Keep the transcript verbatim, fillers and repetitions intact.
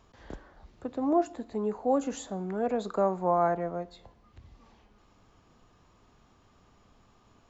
потому что ты не хочешь со мной разговаривать